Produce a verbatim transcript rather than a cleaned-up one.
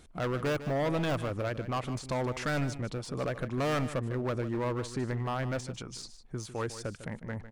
I regret more than ever that I did not install a transmitter so that I could learn from you whether you are receiving my messages, his voice said faintly.